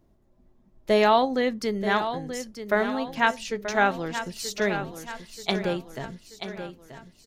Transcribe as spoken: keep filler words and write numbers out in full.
They all lived in they mountains, lived in firmly mountains, captured firmly travelers captured with strings, travelers and ate them. And ate them.